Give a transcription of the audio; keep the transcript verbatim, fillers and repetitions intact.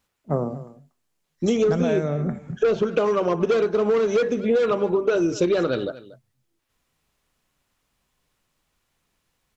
நீங்க சொல்லிட்டாலும் நம்ம அப்படிதான் இருக்கிறோமோ ஏத்துக்கிட்டீங்கன்னா நமக்கு வந்து அது சரியானதல்ல.